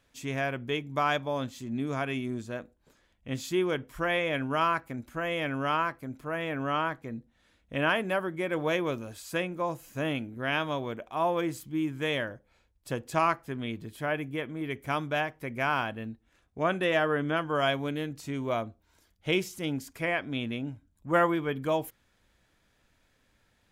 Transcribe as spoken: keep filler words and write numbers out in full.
She had a big Bible, and she knew how to use it. And she would pray and rock and pray and rock and pray and rock. And, and I'd never get away with a single thing. Grandma would always be there to talk to me, to try to get me to come back to God. And one day I remember I went into uh, Hastings camp meeting where we would go